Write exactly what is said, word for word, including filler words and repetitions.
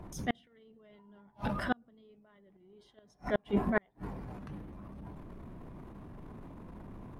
especially when uh, accompanied by the delicious country fried.